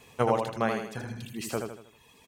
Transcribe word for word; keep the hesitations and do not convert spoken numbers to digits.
una volta ormai ti hanno intervistato